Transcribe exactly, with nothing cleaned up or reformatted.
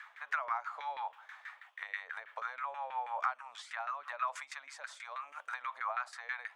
de trabajo eh, de poderlo anunciado, ya la oficialización de lo que va a ser